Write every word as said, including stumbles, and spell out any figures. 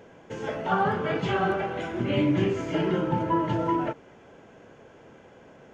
All the joy when we see you.